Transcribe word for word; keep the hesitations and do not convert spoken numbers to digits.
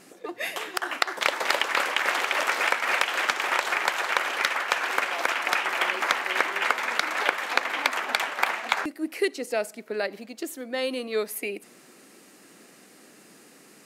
We could just ask you politely if you could just remain in your seat.